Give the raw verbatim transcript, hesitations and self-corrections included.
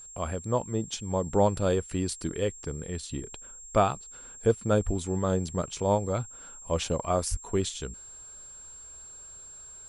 I have not mentioned my Bronte affairs to Acton as yet, but if Naples remains much longer, I shall ask the question.